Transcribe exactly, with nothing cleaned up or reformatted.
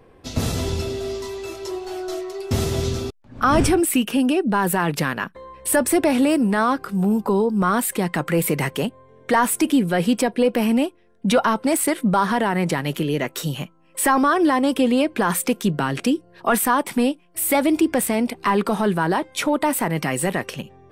आज हम सीखेंगे बाजार जाना। सबसे पहले नाक मुंह को मास्क या कपड़े से ढकें। प्लास्टिक की वही चप्पलें पहने जो आपने सिर्फ बाहर आने जाने के लिए रखी हैं। सामान लाने के लिए प्लास्टिक की बाल्टी और साथ में सत्तर परसेंट अल्कोहल वाला छोटा सैनिटाइजर रख लें।